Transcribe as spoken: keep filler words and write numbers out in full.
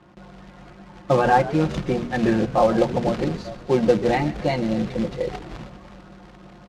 A variety of steam and diesel-powered locomotives pulled the Grand Canyon Cemetery.